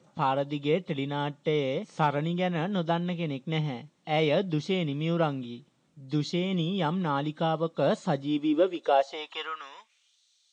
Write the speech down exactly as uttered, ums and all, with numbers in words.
පාරදිගේ ටෙලිනාට්‍යයේ සරණි ගැන නොදන්න කෙනෙක් නැහැ. ඇය දුෂේනි මියුරංගි. දුෂේනි යම් නාලිකාවක සජීවීව විකාශය කෙරුණු